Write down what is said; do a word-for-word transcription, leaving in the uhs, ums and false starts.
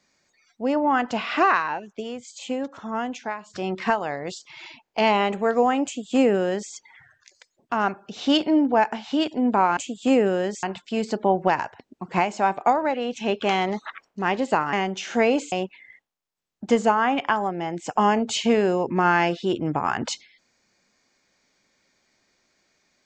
we want to have these two contrasting colors, and we're going to use um, heat and web, heat and bond to use on fusible web. Okay, so I've already taken my design and traced my design elements onto my heat and bond.